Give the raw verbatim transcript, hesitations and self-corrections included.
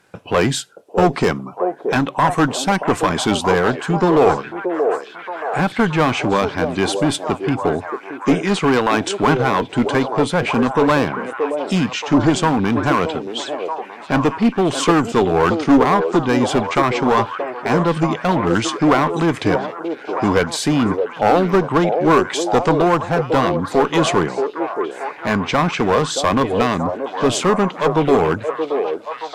place Bochim, and offered sacrifices there to the Lord. After Joshua had dismissed the people, the Israelites went out to take possession of the land, each to his own inheritance. And the people served the Lord throughout the days of Joshua and of the elders who outlived him, who had seen all the great works that the Lord had done for Israel. And Joshua, son of Nun, the servant of the Lord,